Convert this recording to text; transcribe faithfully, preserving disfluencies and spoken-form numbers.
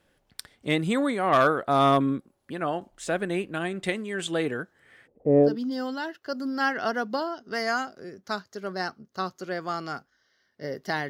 And here we are, um, you know, seven, eight, nine, ten years later. Da biniyorlar. Kadınlar araba veya taht-ı tahtrevana e, tercih